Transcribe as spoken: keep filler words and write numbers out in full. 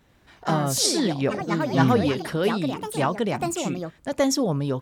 呃室友，然后也可以聊个两句，那但是我们有